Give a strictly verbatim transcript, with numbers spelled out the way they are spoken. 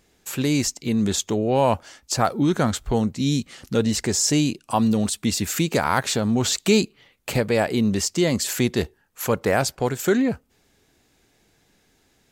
flest investorer tager udgangspunkt i, når de skal se, om nogle specifikke aktier måske kan være investeringsfedte for deres portefølje.